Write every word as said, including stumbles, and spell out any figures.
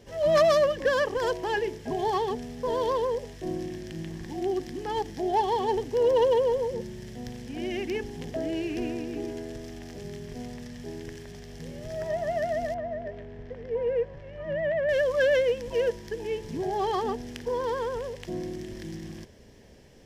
Волга разольется, тут на Волгу переплыть. Если милый не смеется,